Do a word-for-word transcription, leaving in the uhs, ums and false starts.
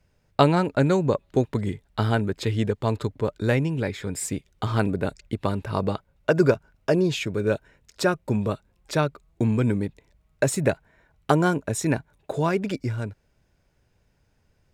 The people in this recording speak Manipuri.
ꯑꯉꯥꯡ ꯑꯅꯧꯕ ꯄꯣꯛꯄꯒꯤ ꯑꯍꯥꯟꯕ ꯆꯍꯤꯗ ꯄꯥꯡꯊꯣꯛꯄ ꯂꯥꯏꯅꯤꯡ ꯂꯥꯏꯁꯣꯟꯁꯤ ꯑꯍꯥꯟꯕꯗ ꯏꯄꯥꯟ ꯊꯥꯕ ꯑꯗꯨꯒ ꯑꯅꯤꯁꯨꯕꯗ ꯆꯥꯛꯀꯨꯝꯕ ꯆꯥꯛ ꯎꯝꯕ ꯅꯨꯃꯤꯠ ꯑꯁꯤꯗ ꯑꯉꯥꯡ ꯑꯁꯤꯅ ꯈ꯭ꯋꯥꯏꯗꯒꯤ ꯏꯍꯥꯟ